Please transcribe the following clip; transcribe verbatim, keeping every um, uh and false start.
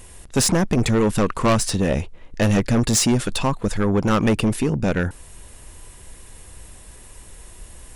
The snapping turtle felt cross today, and had come to see if a talk with her would not make him feel better.